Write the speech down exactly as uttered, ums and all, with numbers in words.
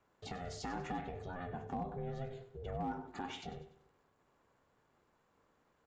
So the soundtrack included the folk music, doo-wop, custom.